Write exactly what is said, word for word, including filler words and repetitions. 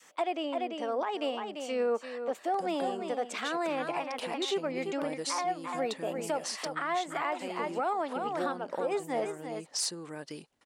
editing, editing to the lighting, lighting to, to the filming, to the talent, and as a YouTuber, you're doing everything. So as, as you grow and you become a business,